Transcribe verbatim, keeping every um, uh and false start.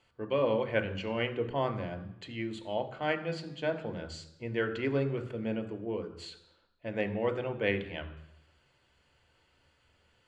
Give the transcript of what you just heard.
Ribault had enjoined upon them to use all kindness and gentleness in their dealing with the men of the woods, and they more than obeyed him.